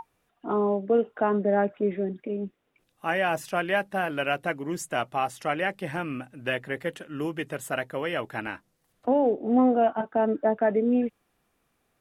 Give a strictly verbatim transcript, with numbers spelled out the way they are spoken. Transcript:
او بل کانبرا کې ژوند کوي. آیا استرالیا ته لراتګ وروسته په استرالیا کې هم د کرکټ لوبې تر سره کوي او کنه؟ او موږ اکاډمي